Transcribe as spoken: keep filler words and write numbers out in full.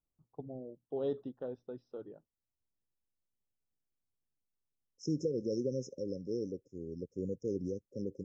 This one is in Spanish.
como poética esta historia. Sí, claro, ya digamos, hablando de lo que, lo que uno podría, con lo que